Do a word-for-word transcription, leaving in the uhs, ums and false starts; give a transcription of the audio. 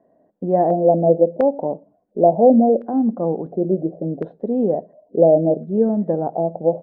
Ja en la mezepoko la homoj ankaŭ utiligis industrie la energion de la akvo